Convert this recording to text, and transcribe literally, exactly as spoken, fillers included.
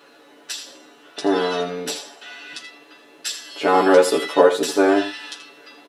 And genres, of course, is there.